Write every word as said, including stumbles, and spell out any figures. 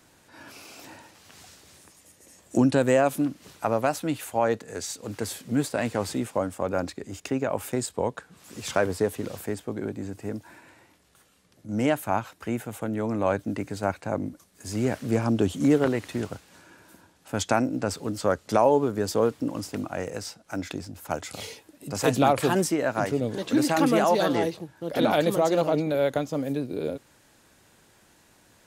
unterwerfen. Aber was mich freut ist, und das müsste eigentlich auch Sie freuen, Frau Danschke, ich kriege auf Facebook, ich schreibe sehr viel auf Facebook über diese Themen, mehrfach Briefe von jungen Leuten, die gesagt haben, Sie, wir haben durch Ihre Lektüre verstanden, dass unser Glaube, wir sollten uns dem I S anschließen, falsch war. Das heißt, man kann sie erreichen. Und das haben Sie auch erlebt. Eine Frage noch an, ganz am Ende.